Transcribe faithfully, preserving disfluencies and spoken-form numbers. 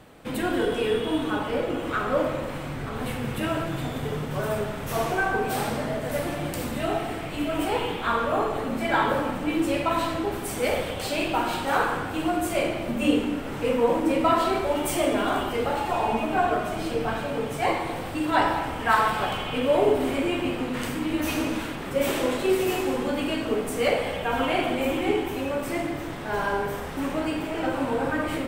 সূর্য যদি এরকমভাবে আলো আমরা সূর্য কল্পনা করি তাহলে দেখা যাবে সূর্য কী হচ্ছে আলো সূর্যের আলো পৃথিবীর যে পাশে পড়ছে সেই পাশটা কী হচ্ছে দিন এবং যে পাশে পড়ছে না যে পাশটা অন্ধকার হচ্ছে সেই পাশে হচ্ছে কী হয় রাত হয় এবং ধীরে ধীরে পৃথিবী যদি যেহেতু পশ্চিম থেকে পূর্ব দিকে ঘুরছে তাহলে ধীরে ধীরে কী হচ্ছে পূর্ব দিক থেকে তখন মনে হয়